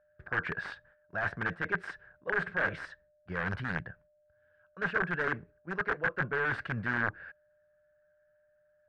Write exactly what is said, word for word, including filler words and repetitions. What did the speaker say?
Purchase. Last minute tickets, lowest price, guaranteed. On the show today, we look at what the Bears can do